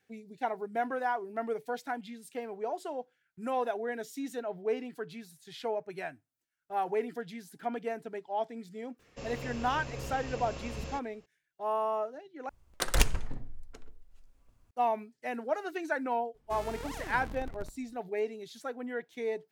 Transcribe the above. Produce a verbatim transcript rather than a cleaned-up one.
We, we kind of remember that. We remember the first time Jesus came. And we also know that we're in a season of waiting for Jesus to show up again. Uh, waiting for Jesus to come again to make all things new. And if you're not excited about Jesus coming, uh, you're like... Um, and one of the things I know uh, when it comes to Advent or a season of waiting, it's just like when you're a kid